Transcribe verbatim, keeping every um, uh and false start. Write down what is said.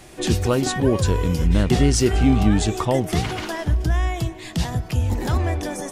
To place water in the nether, it is if you use a cauldron.